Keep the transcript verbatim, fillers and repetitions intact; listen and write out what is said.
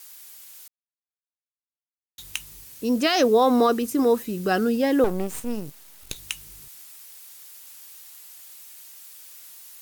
Ǹjẹ́ ìwọ mọ ibi tí mo fi ìgbànú yẹ́lò mi sí?